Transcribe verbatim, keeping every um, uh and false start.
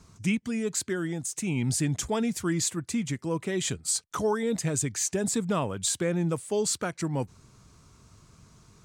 Deeply experienced teams in twenty-three strategic locations. Corient has extensive knowledge spanning the full spectrum of